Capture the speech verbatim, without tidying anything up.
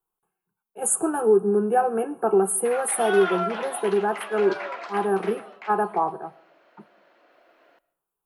És conegut mundialment per la seua sèrie de llibres derivats del "Pare ric, pare pobre".